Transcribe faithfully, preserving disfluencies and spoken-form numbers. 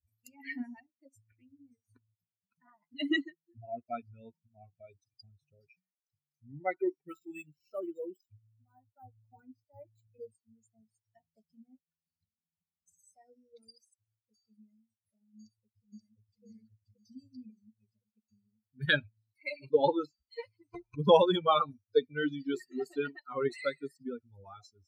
Yeah, because cream is bad. Modified milk, modified cornstarch. Microcrystalline cellulose. Modified cornstarch is used as a thickener. Cellulose thickener, gum thickener, thickener is a thickener. Man, with all this, with all the amount of thickeners you just listed, I would expect this to be like molasses.